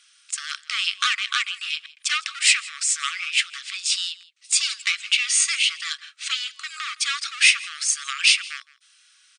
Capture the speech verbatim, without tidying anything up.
则对二零二零年交通事故死亡人数的分析，近百分之四十的非公路交通事故死亡事故。